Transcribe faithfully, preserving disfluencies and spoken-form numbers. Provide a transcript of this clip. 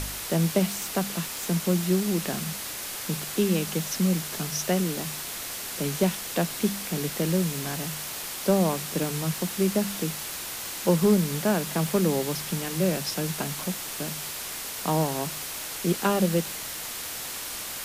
Den bästa platsen på jorden. Mitt eget smultronställe. Där hjärtat pickar lite lugnare. Dagdrömmar får flyga fritt. Och hundar kan få lov att springa lösa utan koppel. Ja, i arvet